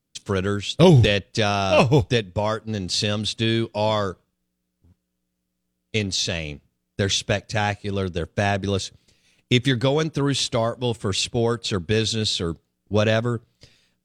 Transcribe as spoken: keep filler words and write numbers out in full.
fritters oh. that uh, oh. that Barton and Sims do are insane. They're spectacular. They're fabulous. If you're going through Starkville for sports or business or whatever,